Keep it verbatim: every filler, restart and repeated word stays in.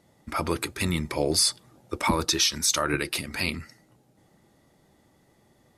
In public opinion polls, the politician started a campaign.